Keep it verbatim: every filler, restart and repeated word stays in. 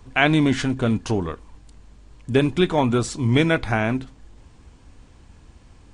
animation controller. Then click on this minute hand